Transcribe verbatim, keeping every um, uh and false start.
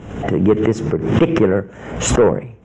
to get this particular story.